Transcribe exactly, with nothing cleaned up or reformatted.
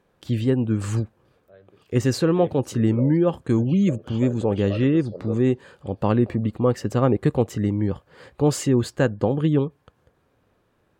qui viennent de vous. Et c'est seulement quand il est mûr que oui, vous pouvez vous engager, vous pouvez en parler publiquement, et cetera, mais que quand il est mûr. Quand c'est au stade d'embryon,